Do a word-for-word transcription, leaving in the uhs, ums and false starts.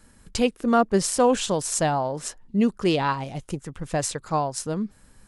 take them up as social cells, nuclei, I think the professor calls them.